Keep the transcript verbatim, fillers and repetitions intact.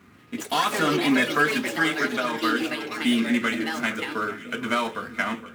It's awesome in that first it's free for developers, being anybody that signs up for a developer account.